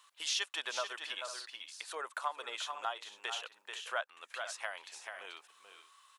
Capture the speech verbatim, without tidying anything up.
He shifted another, shifted piece, another piece, a sort of combination, sort of combination knight and bishop, knight and bishop to threaten the piece Harrington had moved.